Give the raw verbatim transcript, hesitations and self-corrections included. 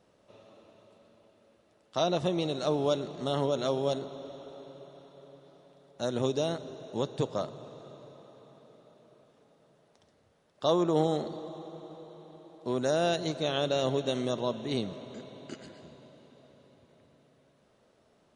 قال: فمن الأول. ما هو الأول؟ الهدى والتقى. قوله: أولئك على هدى من ربهم،